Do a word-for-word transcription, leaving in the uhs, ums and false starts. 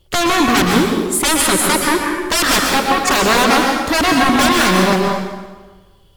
ତେଣୁ ଭାବି ସେ ଶେଷକୁ ତା ହାତକୁ ଚାରିଆଡ଼େ ଥରେ ବୁଲାଇ ଆଣିବ।